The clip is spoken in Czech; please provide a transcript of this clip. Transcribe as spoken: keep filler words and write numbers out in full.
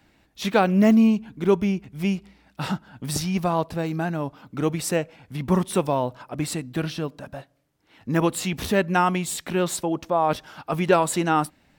Říká, není, kdo by vy, vzýval tvé jméno, kdo by se vyborcoval, aby se držel tebe. Nebo si před námi skryl svou tvář a vydal si nás